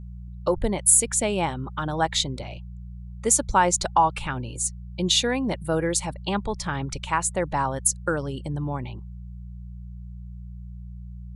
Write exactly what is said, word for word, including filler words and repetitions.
Open at six A M on Election Day. This applies to all counties, ensuring that voters have ample time to cast their ballots early in the morning.